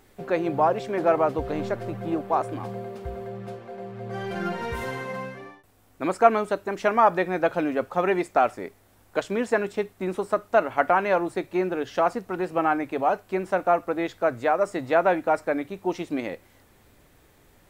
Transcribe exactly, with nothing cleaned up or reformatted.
कहीं बारिश में गरबा तो कहीं शक्ति की उपासना। नमस्कार, मैं हूं सत्यम शर्मा, आप देख रहे हैं दखल न्यूज। अब खबरें विस्तार से। कश्मीर से अनुच्छेद तीन सौ सत्तर हटाने और उसे केंद्र शासित प्रदेश बनाने के बाद केंद्र सरकार प्रदेश का ज्यादा से ज्यादा विकास करने की कोशिश में है।